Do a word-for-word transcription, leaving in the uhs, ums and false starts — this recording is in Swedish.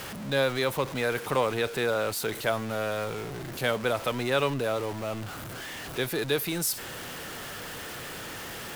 när vi har fått mer klarhet i det så kan, kan jag berätta mer om det då, men det, det finns